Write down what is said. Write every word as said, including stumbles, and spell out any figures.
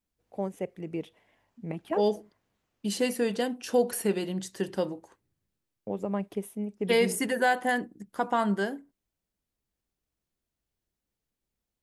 konseptli bir mekan. Of, bir şey söyleyeceğim. Çok severim çıtır tavuk. O zaman kesinlikle bir gün K F C de zaten kapandı.